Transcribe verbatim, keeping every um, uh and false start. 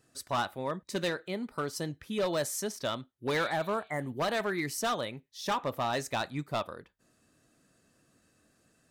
platform to their in-person P O S system, wherever and whatever you're selling, Shopify's got you covered.